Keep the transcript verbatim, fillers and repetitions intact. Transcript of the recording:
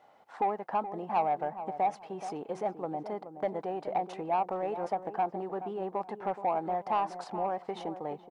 For the company, however, if S P C is implemented, then the data entry operators of the company would be able to perform their tasks more efficiently.